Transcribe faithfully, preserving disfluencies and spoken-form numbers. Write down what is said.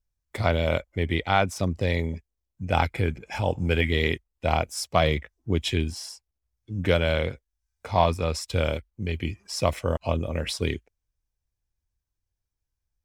kind of maybe add something that could help mitigate that spike, which is going to cause us to maybe suffer on, on our sleep.